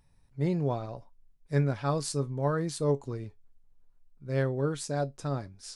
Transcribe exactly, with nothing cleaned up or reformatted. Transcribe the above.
Meanwhile, in the house of Maurice Oakley, there were sad times.